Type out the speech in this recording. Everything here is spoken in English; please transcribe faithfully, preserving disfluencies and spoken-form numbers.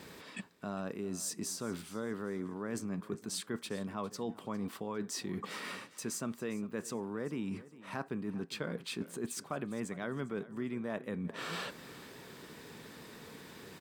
uh, is is so very, very resonant with the scripture and how it's all pointing forward to to something that's already happened in the church. It's it's quite amazing. I remember reading that and